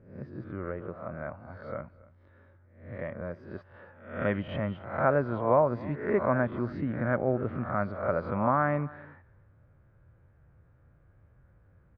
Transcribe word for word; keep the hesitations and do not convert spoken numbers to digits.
This is already the thumbnail. So, okay, let's just maybe change the colors as well. If you click on that, you'll see you can have all different kinds of colors. So mine